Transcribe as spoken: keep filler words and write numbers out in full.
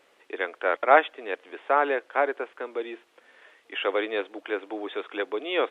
įrengta raštinė, erdvi salė, karitas kambarys. Iš avarinės būklės buvusios klebonijos